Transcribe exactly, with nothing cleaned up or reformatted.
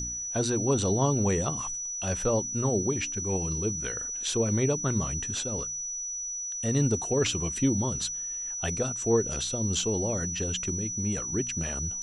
As it was a long way off, I felt no wish to go and live there, so I made up my mind to sell it. And in the course of a few months, I got for it a sum so large as to make me a rich man